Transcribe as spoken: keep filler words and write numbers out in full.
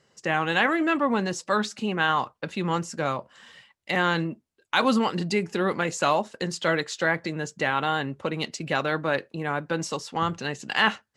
down. And I remember when this first came out a few months ago, and I was wanting to dig through it myself and start extracting this data and putting it together. But, you know, I've been so swamped, and I said, ah,